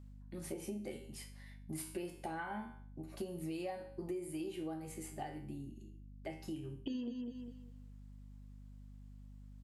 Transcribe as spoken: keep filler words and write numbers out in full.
Não sei se entende. Despertar quem vê a, o desejo, a necessidade de, daquilo.